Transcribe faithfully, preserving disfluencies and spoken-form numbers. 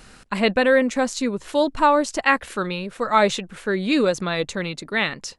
I had better entrust you with full powers to act for me, for I should prefer you as my attorney to Grant.